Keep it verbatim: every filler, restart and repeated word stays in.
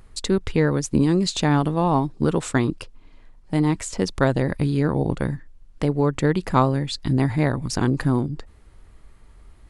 to appear was the youngest child of all, little Frank, the next his brother a year older. They wore dirty collars, and their hair was uncombed.